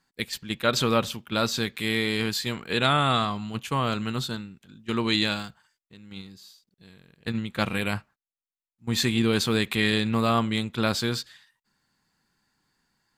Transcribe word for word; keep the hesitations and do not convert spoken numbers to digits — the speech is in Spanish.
explicarse o dar su clase, que siem- era mucho, al menos en, yo lo veía en mis, eh, en mi carrera, muy seguido eso de que no daban bien clases.